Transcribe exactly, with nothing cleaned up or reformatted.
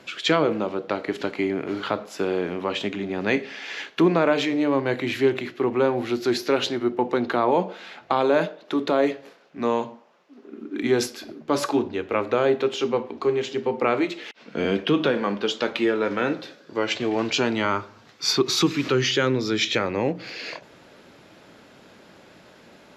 Chciałem nawet takie w takiej chatce właśnie glinianej. Tu na razie nie mam jakichś wielkich problemów, że coś strasznie by popękało, ale tutaj no jest paskudnie, prawda? I to trzeba koniecznie poprawić. Yy, tutaj mam też taki element właśnie łączenia su sufitościanu ze ścianą.